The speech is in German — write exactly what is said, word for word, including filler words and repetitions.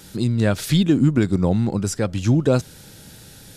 ihm ja viele übel genommen und es gab Judas,